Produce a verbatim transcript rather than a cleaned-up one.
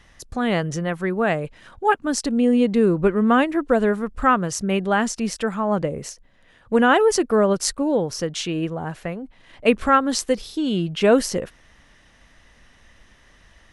plans in every way. What must Amelia do but remind her brother of a promise made last Easter holidays? "When I was a girl at school," said she, laughing, "a promise that he, Joseph,